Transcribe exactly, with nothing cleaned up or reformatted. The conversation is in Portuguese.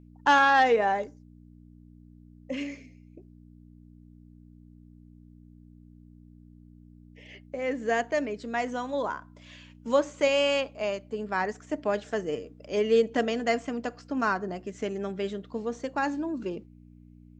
Ai, ai. Exatamente, mas vamos lá. Você é, tem vários que você pode fazer. Ele também não deve ser muito acostumado, né? Que se ele não vê junto com você, quase não vê.